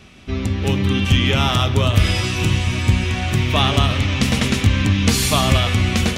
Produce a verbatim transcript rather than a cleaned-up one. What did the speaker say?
Outro dia a água fala, fala.